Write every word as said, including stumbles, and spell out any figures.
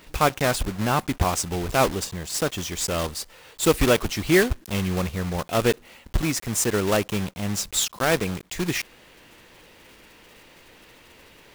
Podcast would not be possible without listeners such as yourselves. So if you like what you hear and you want to hear more of it, please consider liking and subscribing to the show.